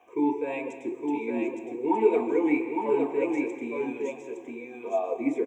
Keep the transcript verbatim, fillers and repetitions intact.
Cool things to, cool to things use. To one of the really one fun of the things, really is to fun use. Things is to use. Uh, these are